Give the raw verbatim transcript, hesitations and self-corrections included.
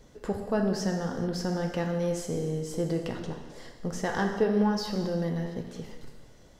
Pourquoi nous sommes, nous sommes incarnés ces, ces deux cartes-là. Donc c'est un peu moins sur le domaine affectif.